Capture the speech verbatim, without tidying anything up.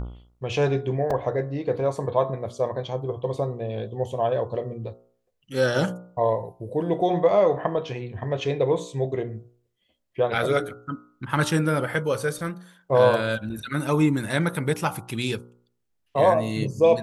مشاهد الدموع والحاجات دي كانت هي اصلا بتعيط من نفسها، ما كانش حد بيحط مثلا دموع صناعيه او كلام من ده. ياه. اه وكله كوم بقى. ومحمد شاهين، محمد شاهين ده بص مجرم يعني عايز اقول لك، فاهم. محمد شاهين ده انا بحبه اساسا. اه آه من زمان قوي، من ايام ما كان بيطلع في الكبير اه يعني. بالظبط.